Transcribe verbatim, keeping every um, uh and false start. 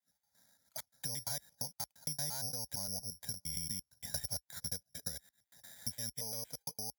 I don't, I don't, I don't want to be a hypocrite. And so,